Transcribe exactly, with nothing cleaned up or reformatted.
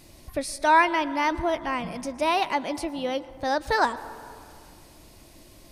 for Star ninety-nine point nine, and today I'm interviewing Philip Philip.